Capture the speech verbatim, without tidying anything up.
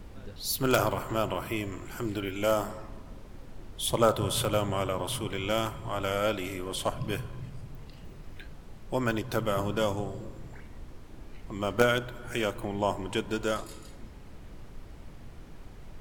بسم الله الرحمن الرحيم. الحمد لله والصلاة والسلام على رسول الله وعلى آله وصحبه ومن اتبع هداه. أما بعد، حياكم الله مجددا.